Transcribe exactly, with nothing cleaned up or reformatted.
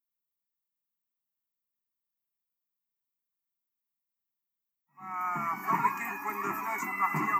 fabriquer une pointe de flèche en partie.